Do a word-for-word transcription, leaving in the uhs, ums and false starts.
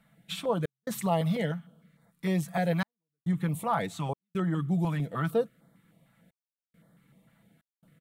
sure that this line here is at an angle you can fly. So either you're Googling Earth it,